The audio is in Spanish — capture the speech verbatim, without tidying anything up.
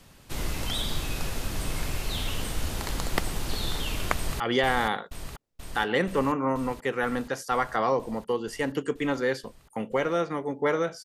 había talento, ¿no? No, no que realmente estaba acabado, como todos decían. ¿Tú qué opinas de eso? ¿Concuerdas, no concuerdas?